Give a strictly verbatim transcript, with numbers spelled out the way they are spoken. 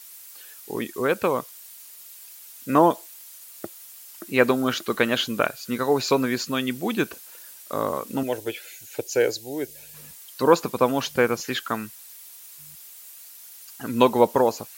у, у этого. Но я думаю, что, конечно, да, никакого сезона весной не будет. Э, ну, может быть, в эф си эс будет. Просто потому, что это слишком много вопросов.